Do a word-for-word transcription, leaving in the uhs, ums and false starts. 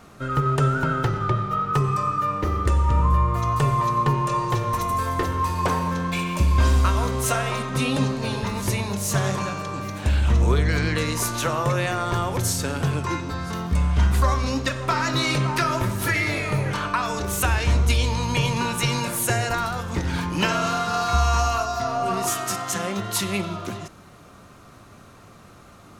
Outside demons, inside will destroy ourselves from the panic of fear. Outside demons, inside out. Now is the time to embrace.